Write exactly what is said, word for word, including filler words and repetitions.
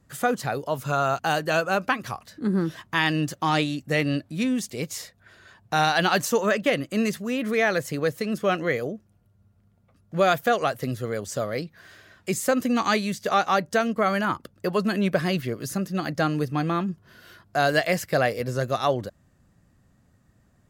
photo of her uh, uh, bank card. Mm-hmm. And I then used it. Uh, and I'd sort of, again, in this weird reality where things weren't real, where I felt like things were real, sorry, it's something that I used to, I, I'd done growing up. It wasn't a new behaviour. It was something that I'd done with my mum uh, that escalated as I got older.